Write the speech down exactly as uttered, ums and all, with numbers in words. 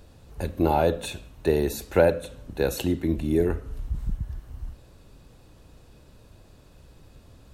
At night they spread their sleeping gear